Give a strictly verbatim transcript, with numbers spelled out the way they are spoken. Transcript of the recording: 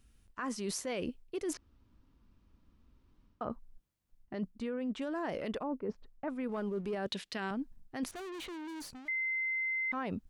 As you say, it is... Oh. And during July and August, everyone will be out of town, and so we shall lose no time.